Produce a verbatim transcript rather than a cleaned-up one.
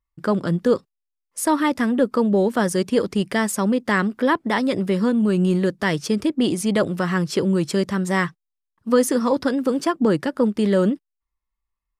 công ấn tượng. Sau hai tháng được công bố và giới thiệu thì K sáu mươi tám Club đã nhận về hơn mười nghìn lượt tải trên thiết bị di động và hàng triệu người chơi tham gia. Với sự hậu thuẫn vững chắc bởi các công ty lớn,